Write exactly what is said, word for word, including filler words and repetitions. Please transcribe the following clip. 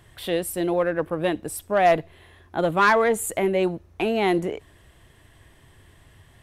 in order to prevent the spread of the virus, and they and